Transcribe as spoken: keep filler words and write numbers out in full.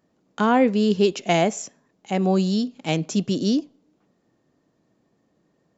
R V H S M O E and T P E